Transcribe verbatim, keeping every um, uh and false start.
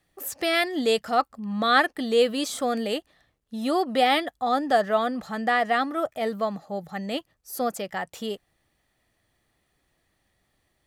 विङ्सप्यान लेखक मार्क लेविसोनले यो band on the रनभन्दा राम्रो एल्बम हो भन्ने सोचेका थिए।